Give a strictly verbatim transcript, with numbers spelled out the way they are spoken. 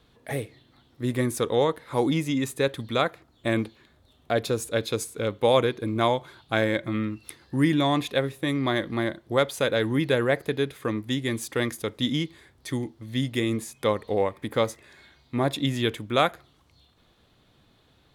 hey, vegans dot org, how easy is that to plug? And I just I just uh, bought it, and now I um, relaunched everything. My my website, I redirected it from veganstrengths dot d e to vegans dot org because much easier to plug.